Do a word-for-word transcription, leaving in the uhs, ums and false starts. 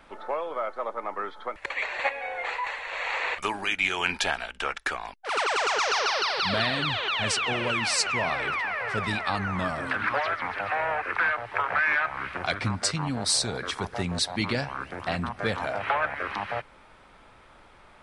twelve, our telephone number is twenty. the radio antenna dot com. Man has always strived for the unknown. A continual search for things bigger and better.